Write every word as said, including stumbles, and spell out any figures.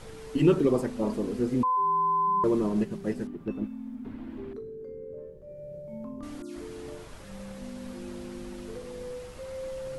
Y no te lo vas a acabar solo, o sea, es una bandeja paisa completamente.